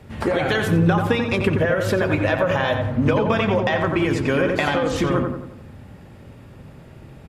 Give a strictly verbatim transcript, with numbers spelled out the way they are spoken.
Yeah. Like, there's nothing in comparison that we've ever had. Nobody will ever be as good, and I'm super...